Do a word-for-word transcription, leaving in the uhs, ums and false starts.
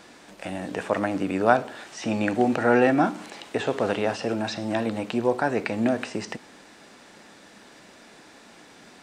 eh, de forma individual, sin ningún problema, eso podría ser una señal inequívoca de que no existe